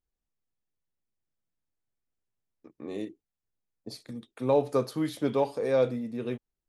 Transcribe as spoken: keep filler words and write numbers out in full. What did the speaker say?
Nee, ich glaube, da tue ich mir doch eher die, die